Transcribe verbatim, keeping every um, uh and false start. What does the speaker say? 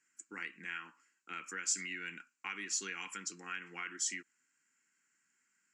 right now uh, for S M U, and obviously offensive line and wide receiver.